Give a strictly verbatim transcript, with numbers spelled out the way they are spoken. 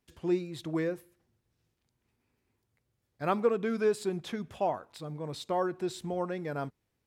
pleased with. And I'm going to do this in two parts. I'm going to start it this morning, and I'm